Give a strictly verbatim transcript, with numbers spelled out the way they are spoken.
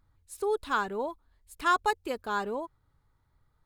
સુથારો, સ્થાપત્યકારો